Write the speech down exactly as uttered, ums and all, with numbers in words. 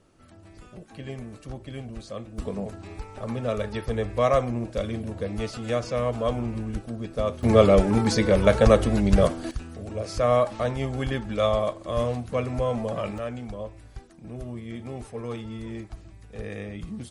Kelen cogo kelen don san dugu kɔnɔ an bɛna lajɛ fɛnɛ baara minnu talen don ka ɲɛsin yaasa maa minnu bɛ wuli k'u bɛ taa tunga la olu bɛ se ka lakana cogo min na o la sa an ye wele bila an balima ma naani ma n'o ye n'o fɔlɔ ye